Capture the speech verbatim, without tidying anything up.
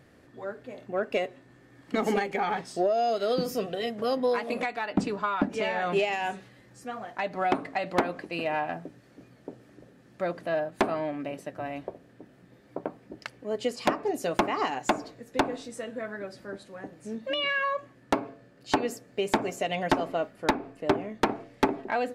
Work it. Work it. Oh my gosh. Whoa, those are some big bubbles. I think I got it too hot too. Yeah. Yeah. Smell it. I broke I broke the uh broke the foam basically. Well, it just happened so fast. It's because she said whoever goes first wins. Mm-hmm. Meow. She was basically setting herself up for failure. I was